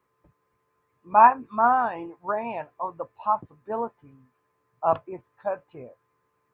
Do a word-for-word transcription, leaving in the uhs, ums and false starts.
My mind ran over the possibilities of its content.